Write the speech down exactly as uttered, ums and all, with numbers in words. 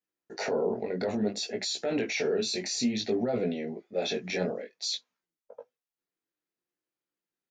occur when a government's expenditure exceeds the revenue that it generates.